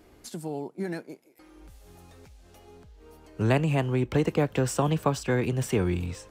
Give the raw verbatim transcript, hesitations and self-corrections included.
First of all, you know... Lenny Henry played the character Sonny Foster in the series.